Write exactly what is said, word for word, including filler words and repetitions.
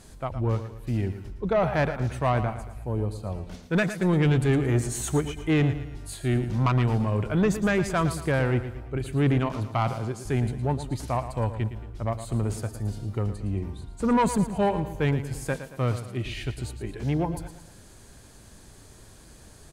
that work for you. But go ahead and try that for yourself. The next thing we're going to do is switch in to manual mode. And this may sound scary, but it's really not as bad as it seems once we start talking about some of the settings we're going to use. So the most important thing to set first is shutter speed. And you want to